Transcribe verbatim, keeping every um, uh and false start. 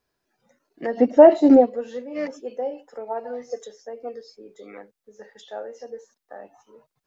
На підтвердження божевільних ідей впроваджувалися численні дослідження, захищалися дисертації.